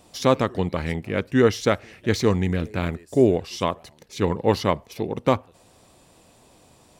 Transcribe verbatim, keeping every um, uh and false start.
satakunta henkeä työssä ja se on nimeltään K-Sat. Se on osa suurta